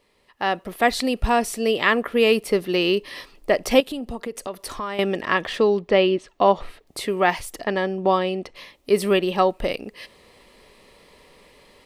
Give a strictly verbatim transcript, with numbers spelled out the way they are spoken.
uh, professionally, personally, and creatively, that taking pockets of time and actual days off to rest and unwind is really helping.